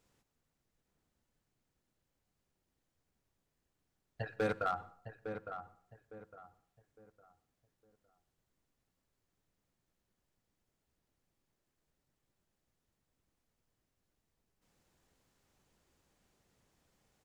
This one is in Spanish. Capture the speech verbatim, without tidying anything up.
Es verdad, es verdad, es verdad, es verdad, es verdad.